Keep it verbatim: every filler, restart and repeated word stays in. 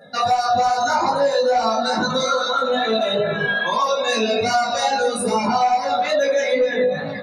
बाबा लहरे दा मेहमान ओ मेरे बाबे नु सहारा मिल गई।